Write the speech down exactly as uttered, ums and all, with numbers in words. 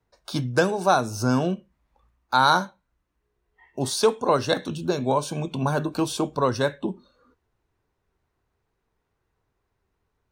que dão vazão a o seu projeto de negócio muito mais do que o seu projeto